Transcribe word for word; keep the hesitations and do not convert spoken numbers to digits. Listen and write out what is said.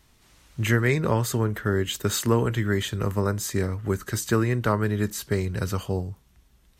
Germain also encouraged the slow integration of Valencia with Castilian-dominated Spain as a whole.